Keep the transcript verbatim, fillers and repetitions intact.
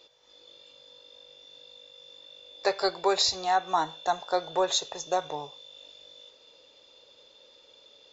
Так как больше не обман, там как больше пиздобол.